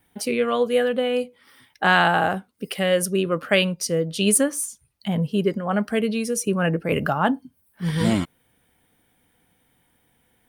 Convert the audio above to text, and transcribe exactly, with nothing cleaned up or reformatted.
two-year-old the other day uh, because we were praying to Jesus, and he didn't want to pray to Jesus. He wanted to pray to God. Mm-hmm.